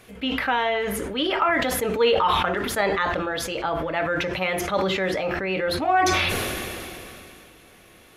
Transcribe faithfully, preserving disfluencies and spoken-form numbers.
because we are just simply one hundred percent at the mercy of whatever Japan's publishers and creators want.